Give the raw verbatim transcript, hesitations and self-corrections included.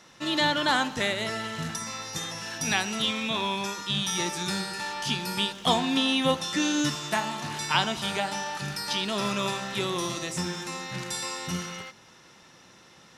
になるなんて何にも言えず君を見送ったあの日が昨日のようです。